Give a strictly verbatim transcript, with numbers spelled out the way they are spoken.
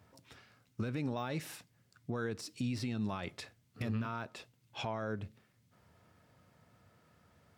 living life where it's easy and light mm-hmm. and not hard